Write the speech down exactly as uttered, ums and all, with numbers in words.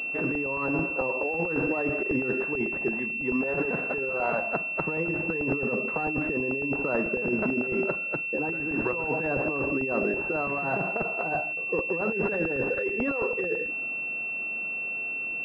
to be on. Uh, always like your tweets because you, you manage to uh, phrase things with a punch and an insight that is unique. And I usually scroll past most of the others. So uh, uh, let me say this. You know, it,